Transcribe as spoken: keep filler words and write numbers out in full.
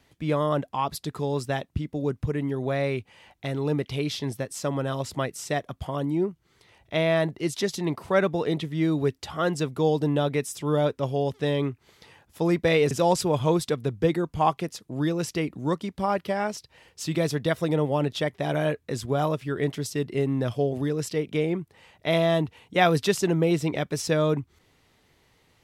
beyond obstacles that people would put in your way and limitations that someone else might set upon you. And it's just an incredible interview with tons of golden nuggets throughout the whole thing. Felipe is also a host of the Bigger Pockets Real Estate Rookie podcast, so you guys are definitely going to want to check that out as well if you're interested in the whole real estate game. And yeah, it was just an amazing episode.